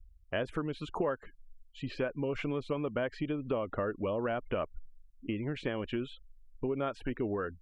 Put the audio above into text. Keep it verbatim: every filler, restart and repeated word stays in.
As for Missus Quark, she sat motionless on the back seat of the dog cart, well wrapped up, eating her sandwiches, but would not speak a word.